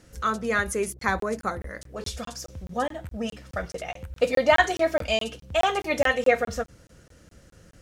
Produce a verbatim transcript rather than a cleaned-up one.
on Beyonce's Cowboy Carter, which drops one week from today. If you're down to hear from Ink, and if you're down to hear from some